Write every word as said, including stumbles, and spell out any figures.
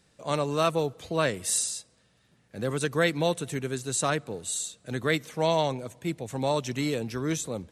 on a level place. And there was a great multitude of his disciples, and a great throng of people from all Judea and Jerusalem,